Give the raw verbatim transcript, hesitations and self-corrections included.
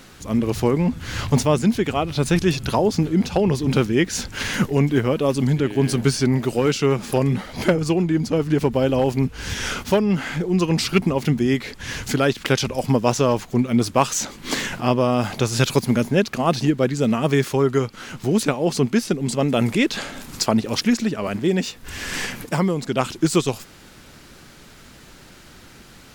Andere Folgen. Und zwar sind wir gerade tatsächlich draußen im Taunus unterwegs und ihr hört also im Hintergrund so ein bisschen Geräusche von Personen, die im Zweifel hier vorbeilaufen, von unseren Schritten auf dem Weg. Vielleicht plätschert auch mal Wasser aufgrund eines Bachs, aber das ist ja trotzdem ganz nett, gerade hier bei dieser Nawe-Folge, wo es ja auch so ein bisschen ums Wandern geht. Zwar nicht ausschließlich, aber ein wenig. Haben wir uns gedacht, ist das doch